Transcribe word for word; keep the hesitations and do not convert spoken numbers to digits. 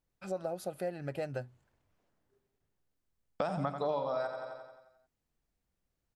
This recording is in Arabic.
اللحظه اللي هوصل فيها للمكان ده. فاهمك اه.